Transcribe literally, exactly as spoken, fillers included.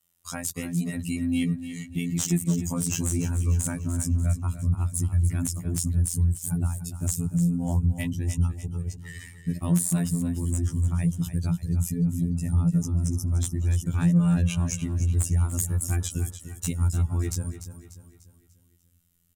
Preis Berlin entgegennehmen, den die Stiftung Preußische Seehandlung seit neunzehnhundertachtundachtzig an die ganz großen der Zunft verleiht. Das wird nun morgen endlich nachgeholt. Mit Auszeichnungen wurde sie schon reichlich bedacht in Film, Film, Theater, so hat sie zum Beispiel gleich dreimal Schauspielerin des Jahres der Zeitschrift Theater heute.